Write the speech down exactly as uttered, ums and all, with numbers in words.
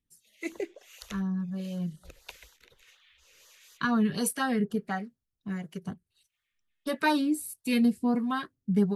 A ver. Ah, bueno, esta a ver qué tal. A ver qué tal. ¿Qué país tiene forma de